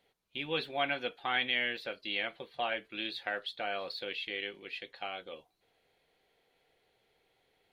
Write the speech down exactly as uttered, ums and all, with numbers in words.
He was one of the pioneers of the amplified blues harp style associated with Chicago.